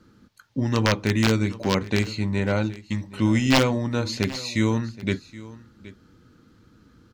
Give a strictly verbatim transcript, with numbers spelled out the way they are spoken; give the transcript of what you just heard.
Una batería del cuartel general incluía una sección de